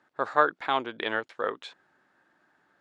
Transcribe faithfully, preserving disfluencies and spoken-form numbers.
Her heart pounded in her throat.